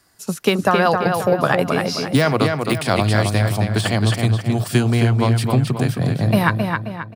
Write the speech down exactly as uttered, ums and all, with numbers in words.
Dat het kind daar wel op voorbereid is. Ja, maar, dat, ja, maar dat, ik zou dan juist denken van bescherm dat kind nog veel meer, want je komt op tv. En, ja, ja, ja.